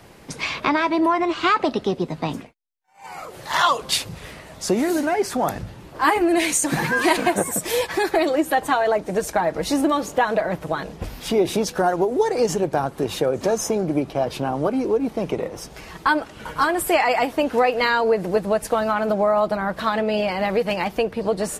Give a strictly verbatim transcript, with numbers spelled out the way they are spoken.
And I'd be more than happy to give you the finger. Ouch! So you're the nice one. I'm the nice one, yes. Or at least that's how I like to describe her. She's the most down-to-earth one. She is. She's grounded. But what is it about this show? It does seem to be catching on. What do you What do you think it is? Um, honestly, I, I think right now with, with what's going on in the world and our economy and everything, I think people just